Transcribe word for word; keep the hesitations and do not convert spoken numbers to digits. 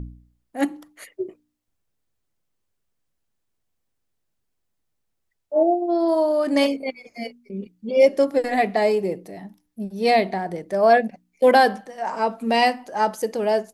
ओ नहीं नहीं नहीं, ये तो फिर हटा ही देते हैं, ये हटा देते हैं। और थोड़ा आप, मैं आपसे थोड़ा